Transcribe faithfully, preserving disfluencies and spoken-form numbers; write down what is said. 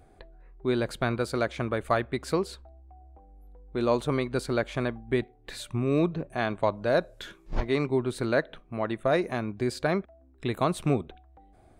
We'll expand the selection by five pixels. We'll also make the selection a bit smooth, and for that again go to select, modify, and this time click on smooth.